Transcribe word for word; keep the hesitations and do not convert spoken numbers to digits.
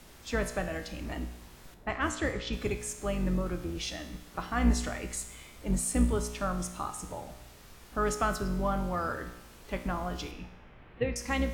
She runs Fed Entertainment. I asked her if she could explain the motivation behind the strikes in the simplest terms possible. Her response was one word: technology. There's kind of